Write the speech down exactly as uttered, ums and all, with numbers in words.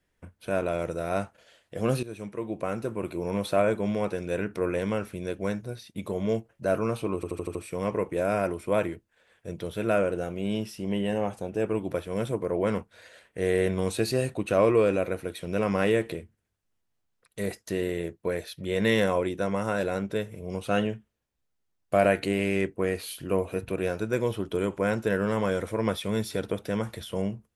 O sea, la verdad es una situación preocupante porque uno no sabe cómo atender el problema al fin de cuentas y cómo darle una solu- solución apropiada al usuario. Entonces, la verdad a mí sí me llena bastante de preocupación eso, pero bueno, eh, no sé si has escuchado lo de la reflexión de la malla que este, pues viene ahorita más adelante, en unos años, para que pues los estudiantes de consultorio puedan tener una mayor formación en ciertos temas que son